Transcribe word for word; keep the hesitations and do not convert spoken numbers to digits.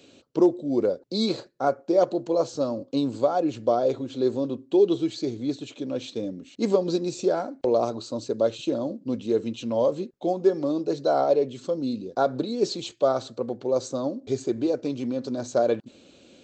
procura ir até a população em vários bairros, levando todos os serviços que nós temos. E vamos iniciar o Largo São Sebastião, no dia vinte e nove, com demandas da área de família. Abrir esse espaço para a população, receber atendimento nessa área de